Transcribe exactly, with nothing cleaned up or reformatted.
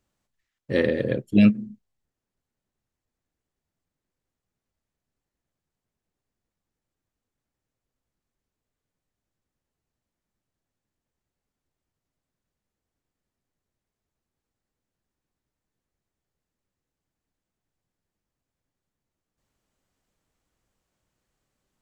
E, kullan-